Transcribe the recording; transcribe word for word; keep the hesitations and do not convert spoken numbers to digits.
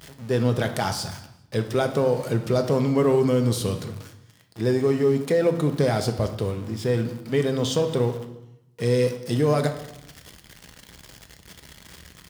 de nuestra casa, el plato, el plato número uno de nosotros. Y le digo yo, ¿y qué es lo que usted hace, pastor? Dice él, mire, nosotros, eh, ellos hagan